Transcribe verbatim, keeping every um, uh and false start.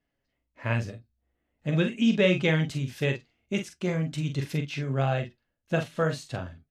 has it. And with eBay Guaranteed Fit, it's guaranteed to fit your ride the first time.